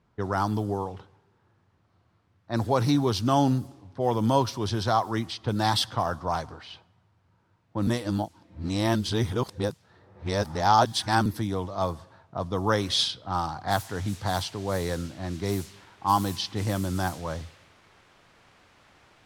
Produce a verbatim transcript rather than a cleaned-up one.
around the world. And what he was known for the most was his outreach to NASCAR drivers. When they in the he had the odd Scanfield of, of the race uh, after he passed away, and, and gave homage to him in that way.